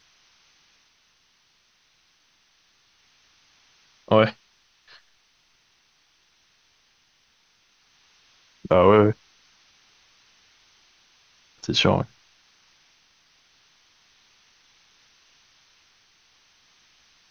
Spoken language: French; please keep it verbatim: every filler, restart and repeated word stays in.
Ouais. Ah ouais, ouais. C'est sûr, ouais.